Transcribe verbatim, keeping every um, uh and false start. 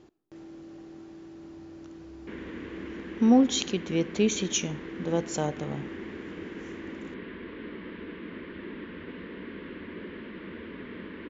мультики две тысячи двадцатого